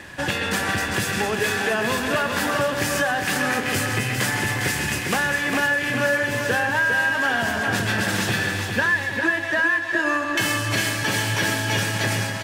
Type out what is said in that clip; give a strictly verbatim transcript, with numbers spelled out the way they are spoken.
Modern tahun dua puluh satu, mari mari bersama naik kereta api.